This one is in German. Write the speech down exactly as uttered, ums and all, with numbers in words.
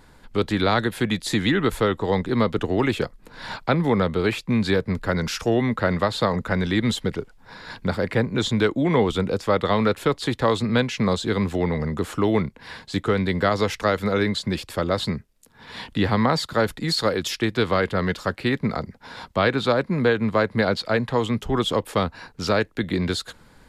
wird die Lage für die Zivilbevölkerung immer bedrohlicher. Anwohner berichten, sie hätten keinen Strom, kein Wasser und keine Lebensmittel. Nach Erkenntnissen der UNO sind etwa dreihundertvierzigtausend Menschen aus ihren Wohnungen geflohen. Sie können den Gazastreifen allerdings nicht verlassen. Die Hamas greift Israels Städte weiter mit Raketen an. Beide Seiten melden weit mehr als tausend Todesopfer seit Beginn des Krieges.